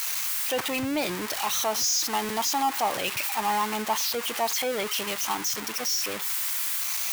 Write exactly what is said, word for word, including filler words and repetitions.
Rydw i'n mynd achos mae'n noson Nadolig a mae angen dathlu gyda'r teulu cyn i'r plant fynd i gysgu.